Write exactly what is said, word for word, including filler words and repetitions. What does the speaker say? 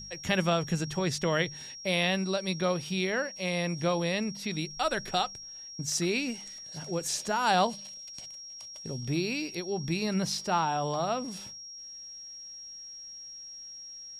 kind of a, because of Toy Story. And let me go here and go into the other cup and see what style it'll be. It will be in the style of